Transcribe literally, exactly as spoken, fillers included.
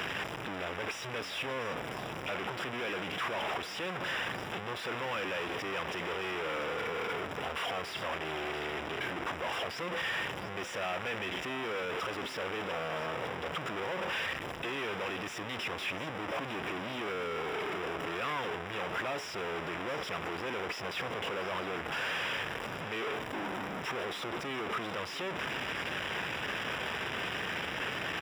la vaccination avait contribué à la victoire prussienne. Non seulement elle a été intégrée euh, en France par les, le pouvoir français, mais ça a même été euh, très observé dans, dans toute l'Europe. Et euh, dans les décennies qui ont suivi, beaucoup de pays euh, européens ont mis en place euh, des lois qui imposaient la vaccination contre la variole. Mais pour sauter plus d'un siècle,